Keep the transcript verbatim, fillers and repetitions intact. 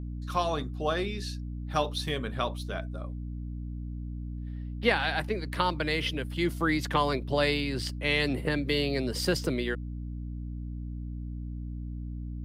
calling plays helps him and helps that, though. Yeah, I think the combination of Hugh Freeze calling plays and him being in the system, you're